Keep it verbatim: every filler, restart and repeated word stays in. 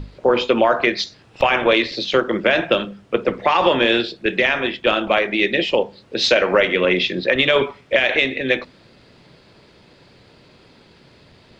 Of course, the markets find ways to circumvent them, but the problem is the damage done by the initial set of regulations. And you know, uh, in, in the